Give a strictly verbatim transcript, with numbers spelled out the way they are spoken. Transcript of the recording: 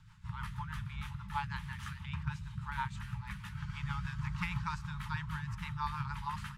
I wanted to be able to buy that next to A Custom crash, or like, you know, the, the K Custom hybrids came out. I lost